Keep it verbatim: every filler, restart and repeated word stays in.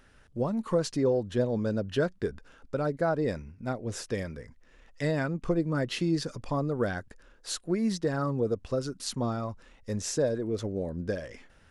One crusty old gentleman objected, but I got in, notwithstanding, and, putting my cheese upon the rack, squeezed down with a pleasant smile and said it was a warm day.